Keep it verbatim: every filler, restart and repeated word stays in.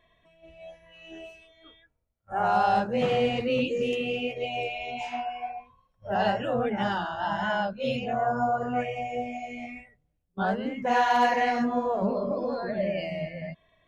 कावेरी तीरे करुणा विलोले मंदार मूले